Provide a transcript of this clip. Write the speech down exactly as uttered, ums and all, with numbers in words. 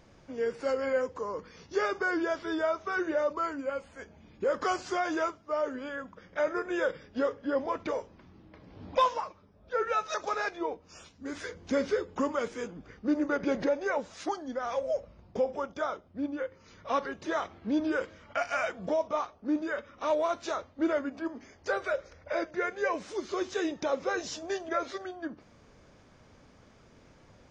Yes, I will call. Yeah, baby, yes, yes, yes, yes. You can say yes, baby, and only your motto. Mama, you have to connect you. Miss Jesse Crummer said, Minnie, baby, a Daniel Funina, Compota, Minnie, Abetia, Minnie, Goba, Minnie, Awacha, Minnie, with him, just a Daniel Fu social intervention in your swimming.